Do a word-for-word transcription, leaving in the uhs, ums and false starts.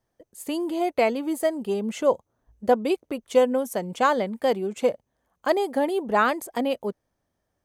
સિંઘે television game show 'the big પિક્ચર'નું સંચાલન કર્યું છે અને ઘણી બ્રાન્ડ્સ અને ઉત્પાદનો